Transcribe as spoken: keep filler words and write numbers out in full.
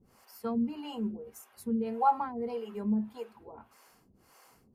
Son bilingües, su lengua madre el idioma kichwa.